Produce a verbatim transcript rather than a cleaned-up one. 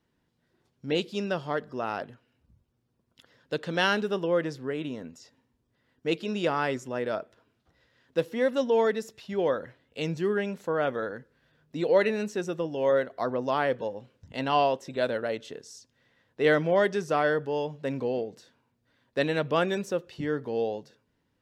Making the heart glad. The command of the Lord is radiant, making the eyes light up. The fear of the Lord is pure, enduring forever. The ordinances of the Lord are reliable and altogether righteous. They are more desirable than gold, than an abundance of pure gold.